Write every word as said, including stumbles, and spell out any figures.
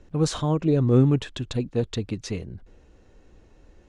There was hardly a moment to take their tickets in.